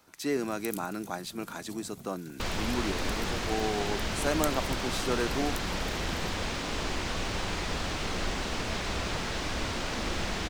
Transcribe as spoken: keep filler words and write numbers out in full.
국제 음악에 많은 관심을 가지고 있었던 인물이에요. 그래서 뭐 사이먼 앤 가펑클 시절에도